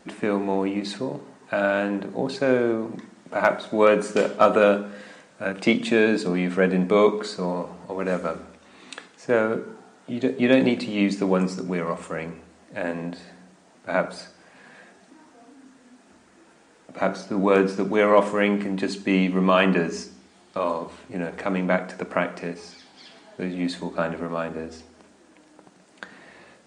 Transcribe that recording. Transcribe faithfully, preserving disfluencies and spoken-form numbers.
feel more useful, and also perhaps words that other uh, teachers or you've read in books or, or whatever. So you don't, you don't need to use the ones that we're offering, and perhaps perhaps the words that we're offering can just be reminders of, you know, coming back to the practice, those useful kind of reminders.